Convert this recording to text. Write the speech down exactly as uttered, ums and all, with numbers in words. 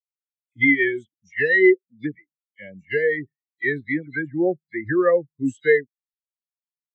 He is Jay Livy, and Jay is the individual, the hero, who saved